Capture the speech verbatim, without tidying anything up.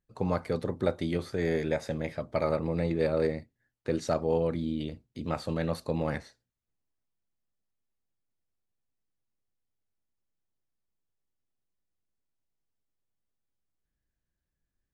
¿Como a qué otro platillo se le asemeja para darme una idea de, del sabor y, y más o menos cómo es?